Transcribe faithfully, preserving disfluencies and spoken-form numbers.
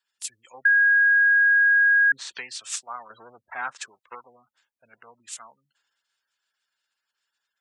through the open space of flowers, a little path to a pergola, an adobe fountain.